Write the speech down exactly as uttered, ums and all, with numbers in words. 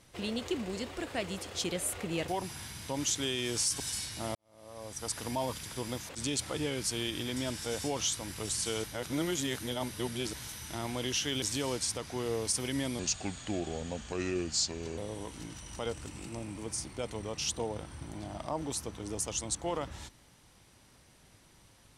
клиники будет проходить через сквер. Форм, в том числе и с, э, скажем, малых архитектурных. Здесь появятся элементы творчества, то есть э, на музее здесь э, мы решили сделать такую современную скульптуру. Она появится э, порядка ну, двадцать пятого — двадцать шестого августа, то есть достаточно скоро.